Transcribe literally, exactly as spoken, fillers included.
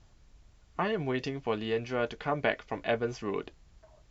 I Am waiting For Leandra to Come Back from Evans Road